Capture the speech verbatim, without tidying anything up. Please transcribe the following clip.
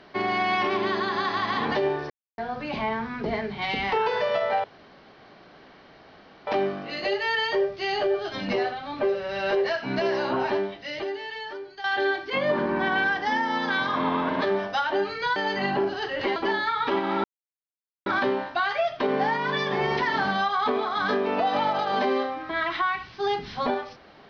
We'll be hand in hand.